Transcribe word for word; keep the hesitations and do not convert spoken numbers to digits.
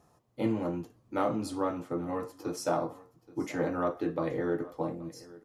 Inland, mountains run from north to south, which are interrupted by arid plains.